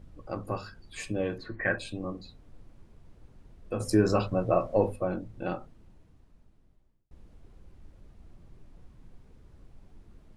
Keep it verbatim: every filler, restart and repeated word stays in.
einfach schnell zu catchen und dass diese Sachen halt da auffallen, ja.